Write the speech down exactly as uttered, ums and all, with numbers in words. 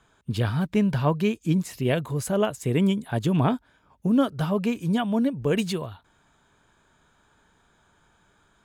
ᱡᱟᱦᱟᱸ ᱛᱤᱱ ᱫᱷᱟᱣ ᱜᱮ ᱤᱧ ᱥᱨᱮᱭᱟ ᱜᱷᱳᱥᱟᱞᱟᱜ ᱥᱮᱹᱨᱮᱹᱧ ᱤᱧ ᱟᱸᱡᱚᱢᱟ, ᱩᱱᱟᱹᱜ ᱫᱷᱟᱣ ᱜᱮ ᱤᱧᱟᱹᱜ ᱢᱚᱱᱮ ᱵᱟᱹᱲᱤᱡᱚᱜᱼᱟ ᱾